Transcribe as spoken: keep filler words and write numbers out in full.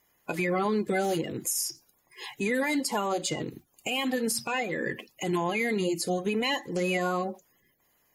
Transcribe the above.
of your own brilliance. You're intelligent and inspired, and all your needs will be met, Leo.